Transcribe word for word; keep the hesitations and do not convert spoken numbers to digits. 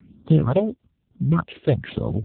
Yeah, I don't much think so.